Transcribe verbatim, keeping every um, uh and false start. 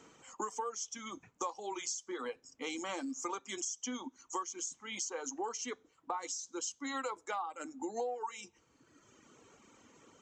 refers to the Holy Spirit. Amen. Philippians two verses three says, worship by the Spirit of God and glory